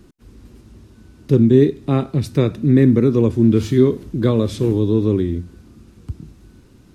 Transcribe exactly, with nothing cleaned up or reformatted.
També ha estat membre de la Fundació Gala-Salvador Dalí.